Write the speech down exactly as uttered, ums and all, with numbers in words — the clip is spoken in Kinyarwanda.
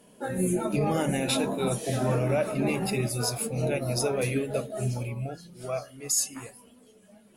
imana yashakaga kugorora intekerezo zifunganye z'abayuda ku murimo wa mesiya